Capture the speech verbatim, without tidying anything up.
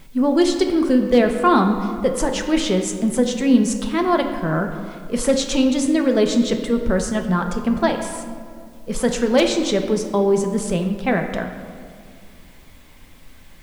You will wish to conclude therefrom that such wishes and such dreams cannot occur if such changes in the relationship to a person have not taken place, if such relationship was always of the same character.